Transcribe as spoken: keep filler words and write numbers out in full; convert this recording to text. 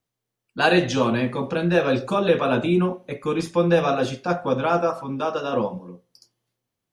La regione comprendeva il Colle Palatino e corrispondeva alla città quadrata fondata da Romolo.